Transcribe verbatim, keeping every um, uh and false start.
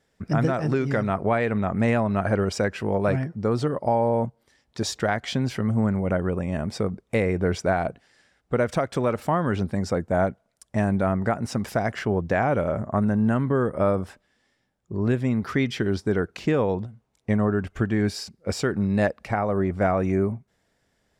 And I'm the, not Luke, and, yeah. I'm not white, I'm not male, I'm not heterosexual. Like right. those are all distractions from who and what I really am. So A, there's that. But I've talked to a lot of farmers and things like that, and um, gotten some factual data on the number of living creatures that are killed in order to produce a certain net calorie value